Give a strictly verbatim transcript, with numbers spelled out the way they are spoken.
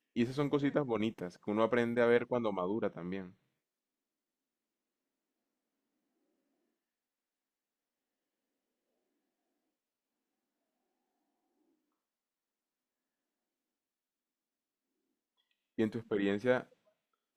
Y esas son cositas bonitas que uno aprende a ver cuando madura también. Y en tu experiencia,